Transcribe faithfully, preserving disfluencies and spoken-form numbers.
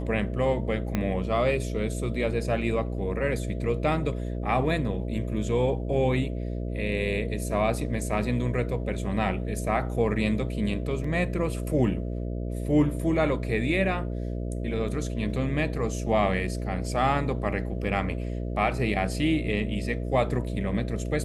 Por ejemplo, bueno, como sabes, todos estos días he salido a correr, estoy trotando. Ah, bueno, incluso hoy eh, estaba, me estaba haciendo un reto personal. Estaba corriendo quinientos metros full, full, full a lo que diera. Y los otros quinientos metros suaves, descansando para recuperarme. Parce, y así eh, hice cuatro kilómetros, pues,